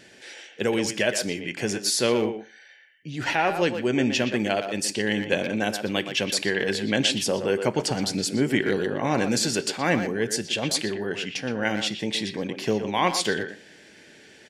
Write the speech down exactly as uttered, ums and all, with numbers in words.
it always gets me because it's so, you have like women jumping up and scaring them. And that's been like a jump scare, as you mentioned, Zelda, a couple times in this movie earlier on. And this is a time where it's a jump scare where she turns around and she thinks she's going to kill the monster.